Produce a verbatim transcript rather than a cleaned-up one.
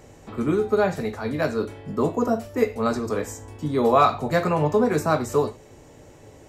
グループ会社に限らず、どこだって同じことです。企業は顧客の求めるサービスを